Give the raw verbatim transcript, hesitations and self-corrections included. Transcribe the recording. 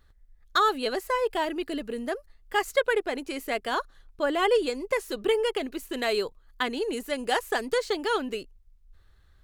ఆ వ్యవసాయ కార్మికుల బృందం కష్టపడి పనిచేసాక పొలాలు ఎంత శుభ్రంగా కనిపిస్తున్నాయో అని నిజంగా సంతోషంగా ఉంది.